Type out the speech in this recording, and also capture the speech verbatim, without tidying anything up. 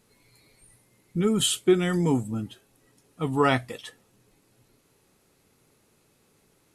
New spinner movement of racket.